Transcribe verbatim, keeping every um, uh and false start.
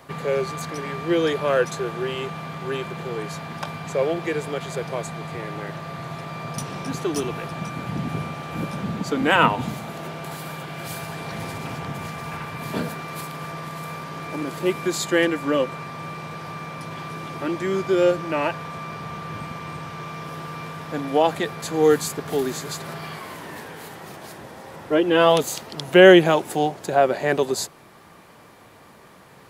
because it's going to be really hard to re-read the pulleys. So I won't get as much as I possibly can there. Just a little bit. So now, I'm going to take this strand of rope, undo the knot, and walk it towards the pulley system. Right now it's very helpful to have a handle to